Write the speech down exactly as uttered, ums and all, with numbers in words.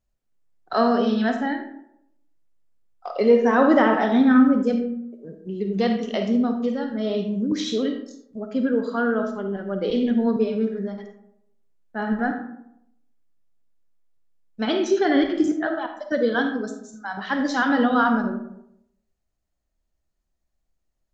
اه يعني مثلا اللي اتعود على اغاني عمرو دياب اللي بجد القديمه وكده ما يعجبوش، يقول هو كبر وخرف ولا ولا ايه اللي هو بيعمله ده. فاهمه؟ مع ان في فنانين كتير قوي على فكره بيغنوا، بس ما ما حدش عمل اللي هو عمله.